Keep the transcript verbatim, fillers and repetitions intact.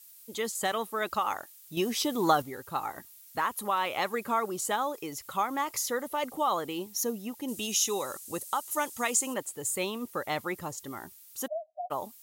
just settle for a car. You should love your car. That's why every car we sell is CarMax certified quality, so you can be sure with upfront pricing that's the same for every customer. So settle.